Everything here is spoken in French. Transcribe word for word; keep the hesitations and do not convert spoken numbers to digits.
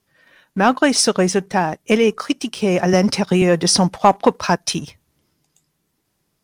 Malgré ce résultat, elle est critiquée à l'intérieur de son propre parti.